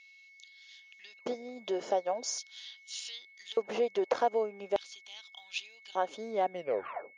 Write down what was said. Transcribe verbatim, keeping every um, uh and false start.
Le pays de Fayence fait l'objet de travaux universitaires en géographie et aménage.